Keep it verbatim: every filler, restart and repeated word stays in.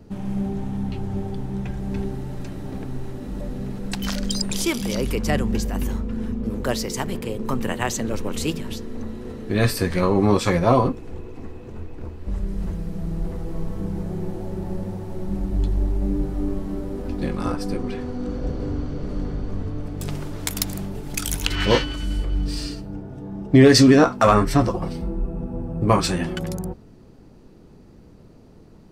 Siempre hay que echar un vistazo. Nunca se sabe qué encontrarás en los bolsillos. Mira este, que algo modo se ha quedado, ¿eh? No tiene nada este hombre. Oh. Nivel de seguridad avanzado. Vamos allá.